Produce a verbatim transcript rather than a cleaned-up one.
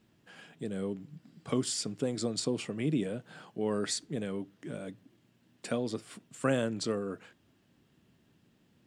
you know, posts some things on social media, or, you know, uh, tells a f- friends or